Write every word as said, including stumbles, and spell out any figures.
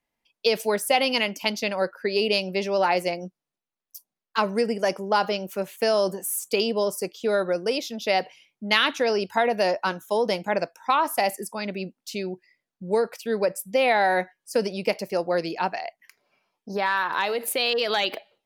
if we're setting an intention or creating, visualizing a really like loving, fulfilled, stable, secure relationship, naturally part of the unfolding, part of the process is going to be to work through what's there so that you get to feel worthy of it. Yeah, I would say like